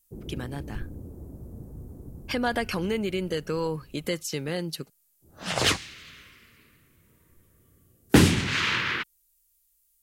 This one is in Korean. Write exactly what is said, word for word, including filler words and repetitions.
없기만 하다. 해마다 겪는 일인데도 이때쯤엔 조...